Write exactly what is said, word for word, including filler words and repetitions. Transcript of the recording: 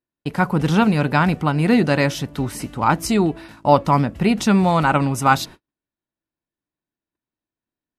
I kako državni organi planiraju da reše tu situaciju, o tome pričamo, naravno uz vaš